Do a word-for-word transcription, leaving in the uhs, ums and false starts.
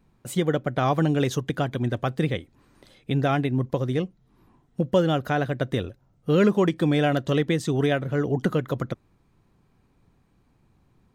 அசியவிடப்பட்ட ஆவணங்களை சுட்டிக்காட்டும் இந்த பத்திரிகை இந்த ஆண்டின் முற்பகுதியில் முப்பது நாள் காலகட்டத்தில் ஏழு கோடிக்கும் மேலான தொலைபேசி உரையாடல்கள் ஒட்டு கேட்கப்பட்டது.